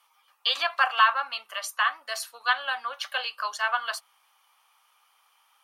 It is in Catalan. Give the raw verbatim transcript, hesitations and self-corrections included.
Ella parlava mentrestant, desfogant l'enuig que li causaven les